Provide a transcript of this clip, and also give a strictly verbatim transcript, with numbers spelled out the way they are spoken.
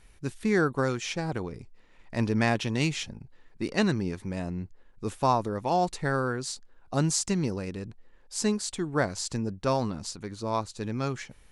the fear grows shadowy, and imagination, the enemy of men, the father of all terrors, unstimulated, sinks to rest in the dullness of exhausted emotion.